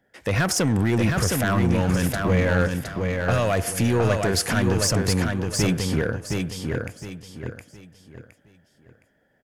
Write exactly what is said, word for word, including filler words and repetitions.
They have some really have profound some really moment, profound where, moment where, oh, I feel oh, like there's kind of like something kind of big here, big here, big here, big here.